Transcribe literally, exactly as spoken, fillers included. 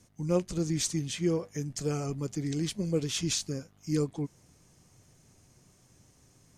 Una altra distinció entre el materialisme marxista i el